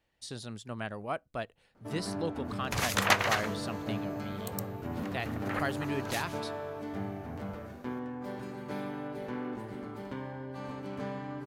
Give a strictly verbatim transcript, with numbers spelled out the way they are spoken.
systems no matter what, but this local context requires something of me that requires me to adapt.